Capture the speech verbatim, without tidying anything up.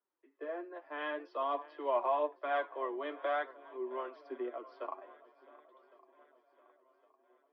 He then hands off to a halfback or wingback who runs to the outside.